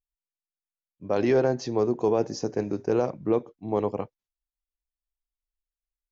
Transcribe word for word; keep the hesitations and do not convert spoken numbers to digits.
Balio erantsi moduko bat izaten dutela blog monografikoek.